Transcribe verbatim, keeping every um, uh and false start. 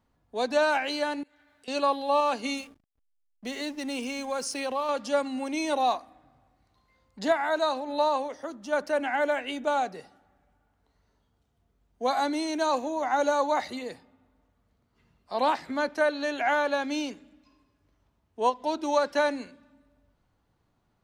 وداعيا إلى الله بإذنه وسراجا منيرا جعله الله حجة على عباده وأمينه على وحيه رحمة للعالمين وقدوة